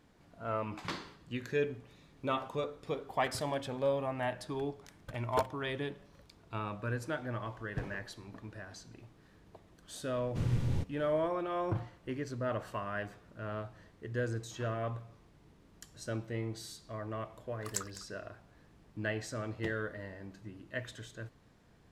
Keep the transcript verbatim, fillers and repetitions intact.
Um, you could not put, put quite so much a load on that tool and operate it, uh, but it's not going to operate at maximum capacity. So, you know, all in all, it gets about a five. Uh, it does its job. Some things are not quite as uh, nice on here, and the extra stuff